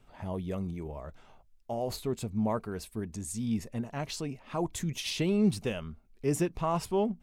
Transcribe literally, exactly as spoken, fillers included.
how young you are, all sorts of markers for disease, and actually how to change them. Is it possible?